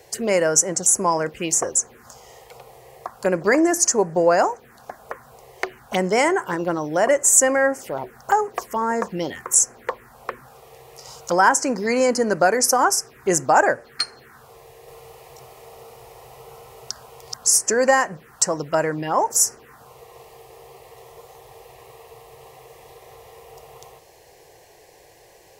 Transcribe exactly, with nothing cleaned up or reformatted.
tomatoes into smaller pieces. I'm going to bring this to a boil, and then I'm going to let it simmer for about five minutes. The last ingredient in the butter sauce is butter. Stir that till the butter melts.